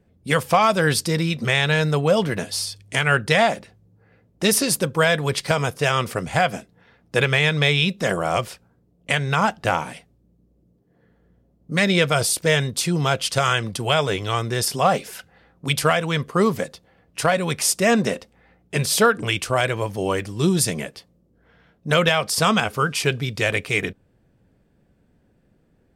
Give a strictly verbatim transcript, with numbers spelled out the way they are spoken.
Your fathers did eat manna in the wilderness, and are dead. This is the bread which cometh down from heaven, that a man may eat thereof, and not die. Many of us spend too much time dwelling on this life. We try to improve it, try to extend it, and certainly try to avoid losing it. No doubt some effort should be dedicated